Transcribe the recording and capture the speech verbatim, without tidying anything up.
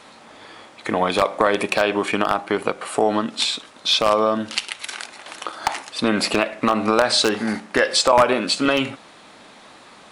You can always upgrade the cable if you're not happy with the performance. So um, it's an interconnect nonetheless, so you can get started instantly.